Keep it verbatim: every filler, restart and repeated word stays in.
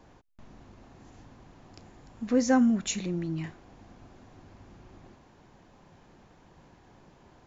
вы замучили меня